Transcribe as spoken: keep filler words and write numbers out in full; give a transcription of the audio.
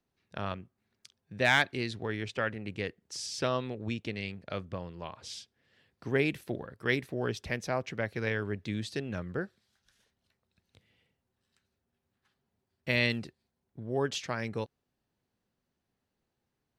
um, that is where you're starting to get some weakening of bone loss. Grade four. Grade four is tensile trabeculae are reduced in number. And Ward's triangle